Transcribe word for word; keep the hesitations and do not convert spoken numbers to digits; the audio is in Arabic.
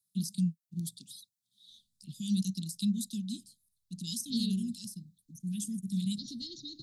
السكين بوسترز. الحقن بتاعت السكين بوستر دي بتبقى اصلا هيالورونيك اسيد وفيها شويه فيتامينات. اصل ده اللي سمعت